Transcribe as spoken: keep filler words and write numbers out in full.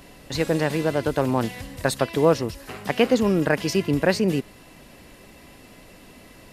que ens arriba de tot el món, respectuosos. Aquest és un requisit imprescindible